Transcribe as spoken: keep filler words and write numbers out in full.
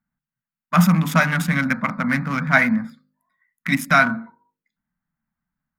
Pasan dos años en el departamento de Haines, Cristal.